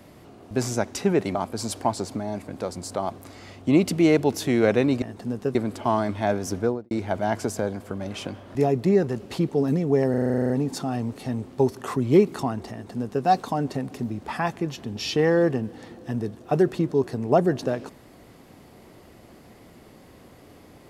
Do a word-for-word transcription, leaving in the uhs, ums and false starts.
Business activity, not business process management, doesn't stop. You need to be able to, at any given time, have visibility, have access to that information. The idea that people anywhere, anytime can both create content and that that, that content can be packaged and shared and, and that other people can leverage that